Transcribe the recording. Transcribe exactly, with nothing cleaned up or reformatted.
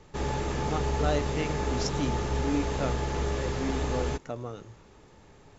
Mak Lai Peng Christine, Liu Kang and Irene Ng Phek Hoong